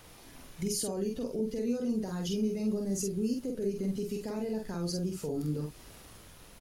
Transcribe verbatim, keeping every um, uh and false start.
Di solito ulteriori indagini vengono eseguite per identificare la causa di fondo.